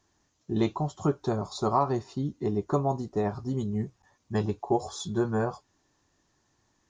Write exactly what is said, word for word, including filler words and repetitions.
Les constructeurs se raréfient et les commanditaires diminuent, mais les courses demeurent.